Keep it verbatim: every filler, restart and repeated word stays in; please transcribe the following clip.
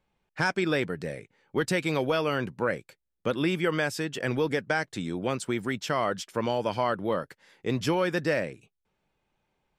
Happy Labor Day. We're taking a well-earned break, but leave your message and we'll get back to you once we've recharged from all the hard work. Enjoy the day.